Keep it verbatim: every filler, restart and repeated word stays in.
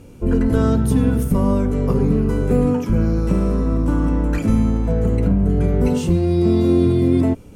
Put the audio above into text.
And not too far, or you'll be drowned. She